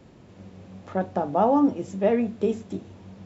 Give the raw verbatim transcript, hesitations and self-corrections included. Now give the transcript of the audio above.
Prata Bawang is very tasty